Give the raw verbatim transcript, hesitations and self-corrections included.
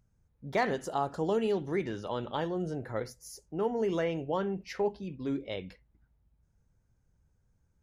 Gannets are colonial breeders on islands and coasts, normally laying one chalky blue egg.